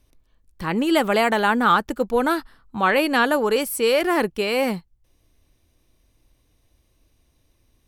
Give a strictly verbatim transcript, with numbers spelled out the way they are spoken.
தண்ணில விளையாடலான்னு ஆத்துக்கு போனா மழைனால ஒரே சேரா இருக்கே.